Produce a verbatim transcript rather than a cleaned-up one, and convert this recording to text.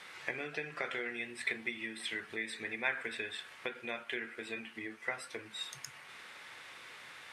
Hamilton-Quaternions can be used to replace many matrices, but not to represent view frustums.